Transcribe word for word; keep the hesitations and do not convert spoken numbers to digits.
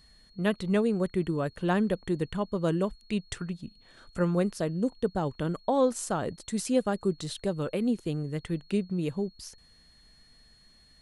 Not knowing what to do, I climbed up to the top of a lofty tree, from whence I looked about on all sides to see if I could discover anything that would give me hopes.